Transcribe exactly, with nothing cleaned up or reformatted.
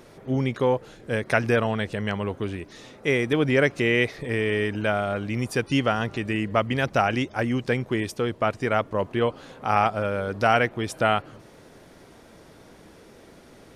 unico eh, calderone, chiamiamolo così, e devo dire che eh, l'iniziativa anche dei Babbi Natali aiuta in questo e partirà proprio a eh, dare questa